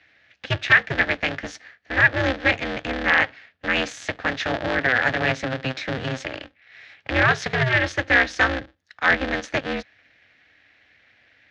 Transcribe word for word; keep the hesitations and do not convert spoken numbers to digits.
keep track of everything, because they're not really written in that nice sequential order, otherwise it would be too easy. And you're also going to notice that there are some arguments that use